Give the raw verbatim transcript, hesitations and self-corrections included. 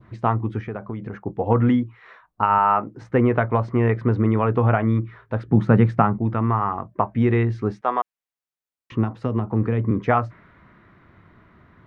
stánku, což je takový trošku pohodlí. A stejně tak vlastně, jak jsme zmiňovali to hraní, tak spousta těch stánků tam má papíry s listama, napsat na konkrétní čas.